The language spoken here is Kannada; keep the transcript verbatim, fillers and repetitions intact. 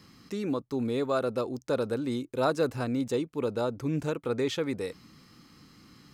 ಸ್ಪಿತಿ ಮತ್ತು ಮೇವಾರದ ಉತ್ತರದಲ್ಲಿ ರಾಜಧಾನಿ ಜೈಪುರದ ಧುಂಧರ್ ಪ್ರದೇಶವಿದೆ.